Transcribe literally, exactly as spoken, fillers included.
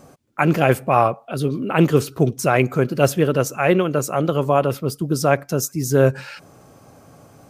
angreifbar, also ein Angriffspunkt sein könnte. Das wäre das eine. Und das andere war das, was du gesagt hast, diese